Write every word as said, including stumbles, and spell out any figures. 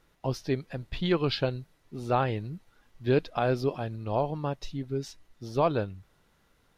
Aus dem empirischen „Sein“ wird also ein normatives „Sollen“.